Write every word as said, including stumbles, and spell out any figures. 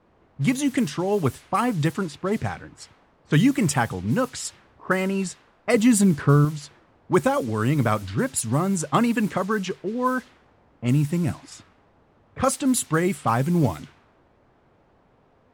gives you control with five different spray patterns, so you can tackle nooks, crannies, edges, and curves without worrying about drips, runs, uneven coverage, or anything else. Custom Spray five in one.